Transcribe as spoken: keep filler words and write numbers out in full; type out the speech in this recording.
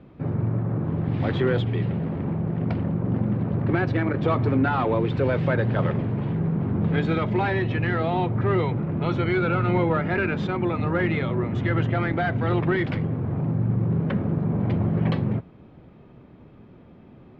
What's your airspeed? Kamansky, I'm going to talk to them now while we still have fighter cover. This is a flight engineer, all crew. Those of you that don't know where we're headed, assemble in the radio room. Skipper's coming back for a little briefing.